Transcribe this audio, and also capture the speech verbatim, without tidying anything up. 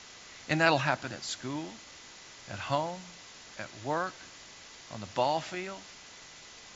And that'll happen at school, at home, at work, on the ball field.